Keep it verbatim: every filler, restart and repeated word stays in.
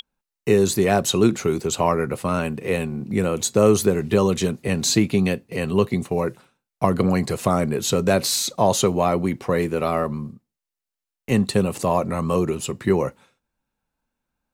is the absolute truth is harder to find. And, you know, it's those that are diligent in seeking it and looking for it are going to find it. So that's also why we pray that our intent of thought and our motives are pure.